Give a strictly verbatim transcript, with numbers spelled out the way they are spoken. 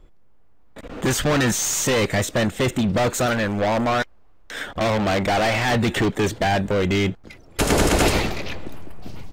This one is sick. I spent fifty bucks on it in Walmart. Oh my god, I had to coop this bad boy, dude.